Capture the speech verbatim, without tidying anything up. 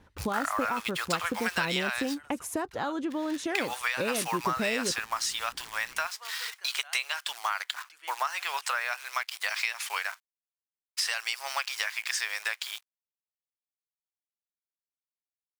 Plus, they offer flexible financing, accept eligible insurance, and you can pay with... masivas tus ventas y que tengas tu marca. Por más de que vos traigas el maquillaje de afuera, sea el mismo maquillaje que se vende aquí,